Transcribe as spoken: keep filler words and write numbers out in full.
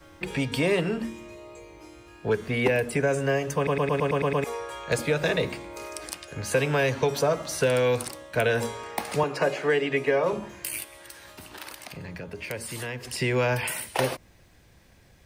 Begin with the uh, two thousand nine twenty twenty twenty twenty twenty S P Authentic. I'm setting my hopes up, so got a one touch ready to go. And I got the trusty knife to uh, get